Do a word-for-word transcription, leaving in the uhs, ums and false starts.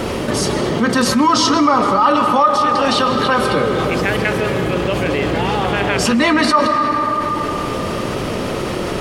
wird es nur schlimmer für alle fortschrittlicheren Kräfte. Es sind nämlich auch